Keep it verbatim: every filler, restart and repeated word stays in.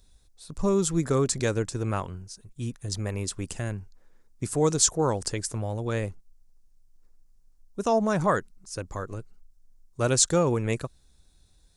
Suppose we go together to the mountains and eat as many as we can, before the squirrel takes them all away." "With all my heart," said Partlet. "Let us go and make a